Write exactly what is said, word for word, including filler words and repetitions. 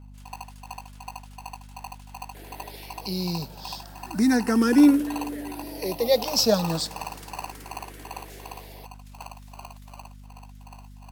Y vine al camarín, eh, tenía quince años.